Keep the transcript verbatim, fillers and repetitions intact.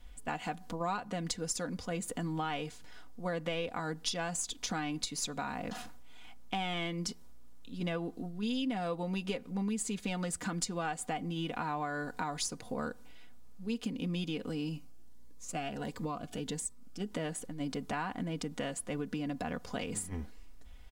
that have brought them to a certain place in life where they are just trying to survive. And you know, we know when we get when we see families come to us that need our our support, we can immediately say, like, well, if they just did this and they did that and they did this, they would be in a better place. Mm-hmm.